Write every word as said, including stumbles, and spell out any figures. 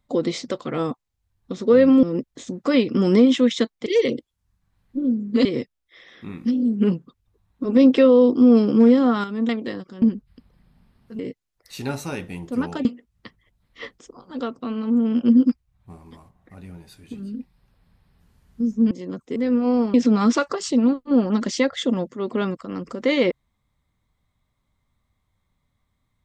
校でしてたから、そこでうん。もう、すっごいもう燃焼しちゃって、うんで、うん。うんうん、勉強、もう、もうやだ、めんだみたいな感じで、しなさい、勉強。中に、つまんなかったな、もう、まあまあ、あるよね、そういう時期。うん、感じになって。でも、その朝霞市の、なんか市役所のプログラムかなんかで、